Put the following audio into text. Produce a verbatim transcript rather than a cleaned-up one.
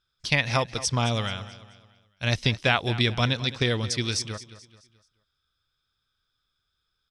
can't help but smile around. And I think that will be abundantly clear once you listen to our